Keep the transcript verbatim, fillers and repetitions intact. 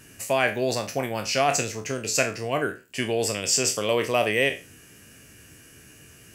five goals on twenty-one shots and has returned to center two hundred. Two goals and an assist for Loic Lavallée.